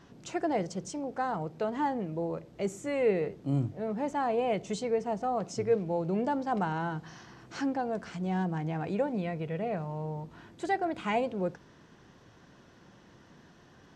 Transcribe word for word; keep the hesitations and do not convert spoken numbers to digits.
최근에 제 친구가 어떤 한 뭐 S 음. 회사의 주식을 사서 지금 뭐 농담삼아 한강을 가냐 마냐 막 이런 이야기를 해요. 투자금이 다행히도 뭐